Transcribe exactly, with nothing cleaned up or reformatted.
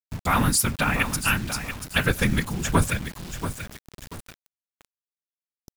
balance of diet and everything that goes with it.